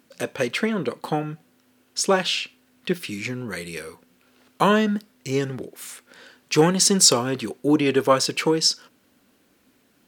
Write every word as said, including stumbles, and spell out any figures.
at patreon.com slash diffusion radio. I'm Ian Wolfe. Join us inside your audio device of choice